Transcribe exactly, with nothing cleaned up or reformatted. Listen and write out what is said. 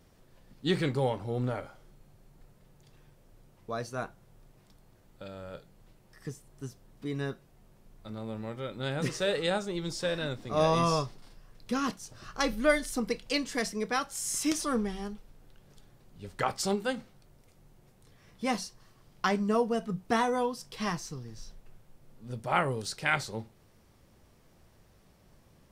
You can go on home now. Why is that? Uh, because there's been a another murder. No, he hasn't said. He hasn't even said anything. Oh, yet. Guts! I've learned something interesting about Scissorman. You've got something? Yes, I know where the Barrows Castle is. The Barrows Castle?